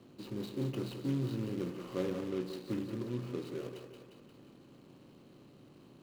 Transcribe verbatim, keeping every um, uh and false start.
und des unsinnigen Freihandels blieben unversehrt.